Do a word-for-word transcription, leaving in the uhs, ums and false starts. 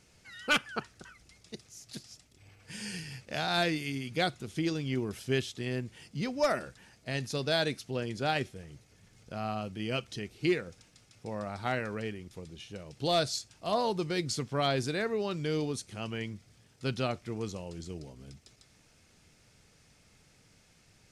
It's just, I got the feeling you were fished in. You were. And so that explains, I think, uh, the uptick here for a higher rating for the show. Plus, oh, the big surprise that everyone knew was coming. The doctor was always a woman.